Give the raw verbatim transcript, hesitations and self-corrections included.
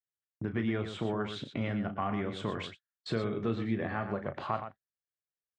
the video source and the audio source. So those of you that have like a pod